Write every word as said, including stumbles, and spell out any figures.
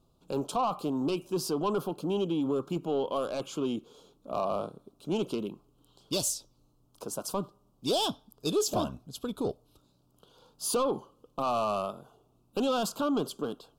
and talk and make this a wonderful community where people are actually uh, communicating. Yes. Because that's fun. Yeah, it is fun. Yeah. It's pretty cool. So, uh, any last comments, Brent?